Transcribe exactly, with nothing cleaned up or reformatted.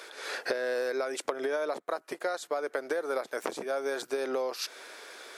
Eh, la disponibilidad de las prácticas va a depender de las necesidades de los